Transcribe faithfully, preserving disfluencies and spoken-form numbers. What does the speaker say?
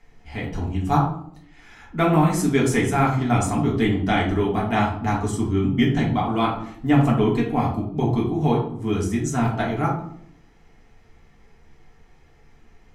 hệ thống hiến pháp. Đáng nói, sự việc xảy ra khi làn sóng biểu tình tại thủ đô Baghdad đang có xu hướng biến thành bạo loạn nhằm phản đối kết quả cuộc bầu cử quốc hội vừa diễn ra tại Iraq.